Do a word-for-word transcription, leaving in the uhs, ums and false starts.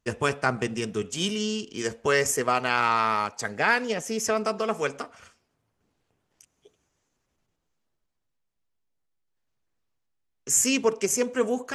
después están vendiendo Geely y después se van a Chang'an y así se van dando las vueltas. Sí, porque siempre buscan